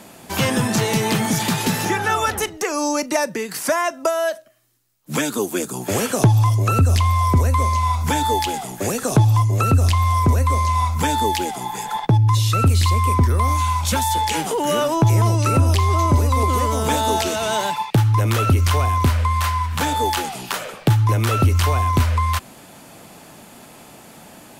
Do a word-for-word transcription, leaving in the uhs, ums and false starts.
In them jeans. You know what to do with that big fat butt. Wiggle, wiggle, wiggle, wiggle, wiggle, wiggle, wiggle, wiggle, wiggle, wiggle, wiggle, wiggle, wiggle. Shake it, shake it, girl. Just a wiggle, wiggle, wiggle, wiggle, wiggle, wiggle, wiggle. Now make it clap. Wiggle, wiggle, wiggle. Now make it clap.